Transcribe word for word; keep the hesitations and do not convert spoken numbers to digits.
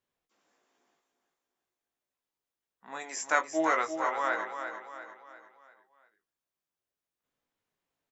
Мы не с тобой разговариваем.